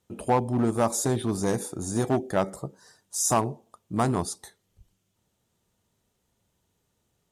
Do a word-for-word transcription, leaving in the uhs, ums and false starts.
trois boulevard Saint-Joseph, zéro quatre, cent Manosque